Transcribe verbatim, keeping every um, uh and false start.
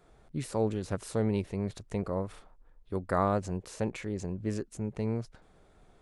You soldiers have so many things to think of. Your guards and sentries and visits and things.